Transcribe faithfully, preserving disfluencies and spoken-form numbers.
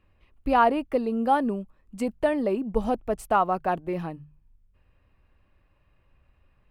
ਪਿਆਰੇ ਕਲਿੰਗਾ ਨੂੰ ਜਿੱਤਣ ਲਈ ਬਹੁਤ ਪਛਤਾਵਾ ਕਰਦੇ ਹਨ।